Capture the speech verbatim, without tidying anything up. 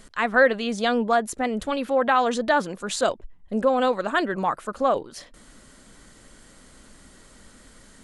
I've heard of these young bloods spending twenty-four dollars a dozen for soap and going over the hundred mark for clothes.